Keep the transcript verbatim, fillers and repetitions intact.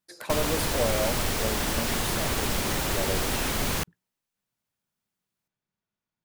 colorless oil, or